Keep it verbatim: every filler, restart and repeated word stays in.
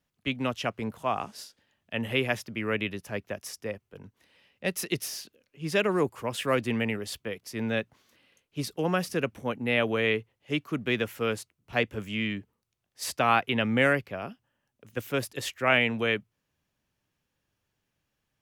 big notch up in class, and he has to be ready to take that step. And it's it's he's at a real crossroads in many respects, in that he's almost at a point now where he could be the first pay-per-view star in America, the first Australian where